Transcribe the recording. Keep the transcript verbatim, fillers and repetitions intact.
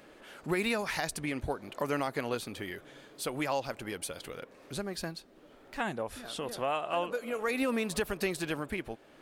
Radio has to be important, or they're not going to listen to you. So we all have to be obsessed with it. Does that make sense? Kind of, yeah, sort yeah. of. I'll, but, you know, radio means different things to different people.